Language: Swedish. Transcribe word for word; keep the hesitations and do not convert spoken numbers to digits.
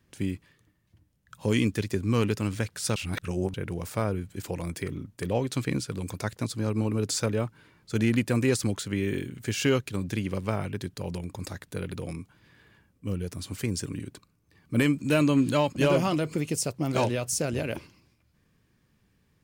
Vi har ju inte riktigt möjligheten att växa sådana här bra då affär i förhållande till det laget som finns eller de kontakterna som vi har möjlighet att sälja. Så det är lite grann det som också vi försöker att driva värdet av de kontakter eller de möjligheterna som finns inom ljud. Men det, den de, ja, Men det jag, handlar på vilket sätt man väljer ja. att sälja det.